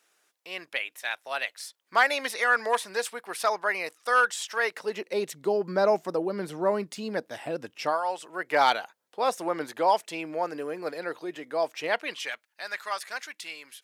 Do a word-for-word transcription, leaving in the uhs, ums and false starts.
in Bates Athletics. My name is Aaron Morrison. This week we're celebrating a third straight Collegiate Eights gold medal for the women's rowing team at the head of the Charles Regatta. Plus, the women's golf team won the New England Intercollegiate Golf Championship, and the cross-country teams